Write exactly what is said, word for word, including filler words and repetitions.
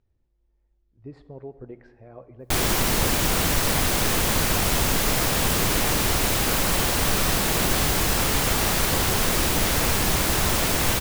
This model predicts how electricity